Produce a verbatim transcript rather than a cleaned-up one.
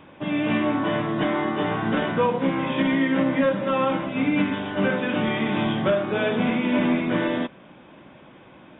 Dopóki sił jednak iść, przecież iść będę iść.